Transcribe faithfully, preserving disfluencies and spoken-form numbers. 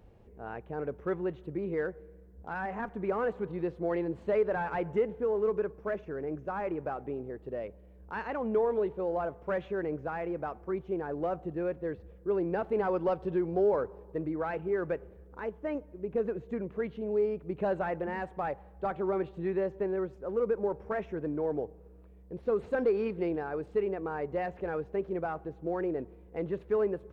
Uh, I count it a privilege to be here. I have to be honest with you this morning and say that I, I did feel a little bit of pressure and anxiety about being here today. I, I don't normally feel a lot of pressure and anxiety about preaching. I love to do it. There's really nothing I would love to do more than be right here. But I think because it was Student Preaching Week, because I had been asked by Doctor Rumage to do this, then there was a little bit more pressure than normal. And so Sunday evening, I was sitting at my desk and I was thinking about this morning and, and just feeling this